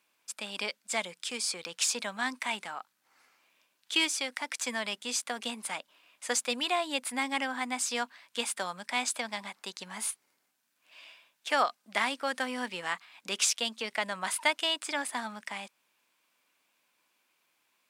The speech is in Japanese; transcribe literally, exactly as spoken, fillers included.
している ジャル 九州歴史ロマン街道。九州各地の歴史と現在、そして未来へつながるお話をゲストをお迎えして伺っていきます。今日だいご土曜日は歴史研究家の増田健一郎さんを迎え、